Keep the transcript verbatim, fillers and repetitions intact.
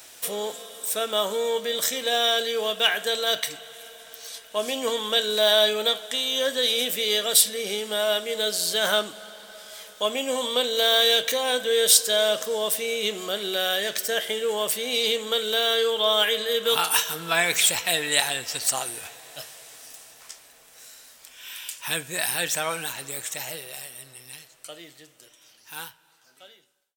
فمه بالخلال وبعد الأكل، ومنهم من لا ينقي يديه في غسلهما من الزهم، ومنهم من لا يكاد يستاك، وفيهم من لا يكتحل، وفيهم من لا يراعي الإبط. ما يكتحل يعني تتصلح؟ هل هل ترون أحد يكتحل يعني الناس؟ قليل جدا. ها؟